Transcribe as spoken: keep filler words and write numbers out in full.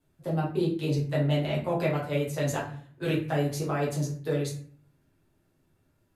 tämä piikkiin sitten menee, kokevat he itsensä yrittäjiksi vai itsensä työllist-